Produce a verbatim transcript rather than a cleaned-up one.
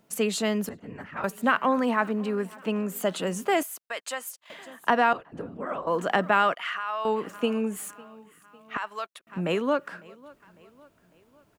conversations within the house, not only having to do with things such as this, but just about the world, about how things have looked, may look,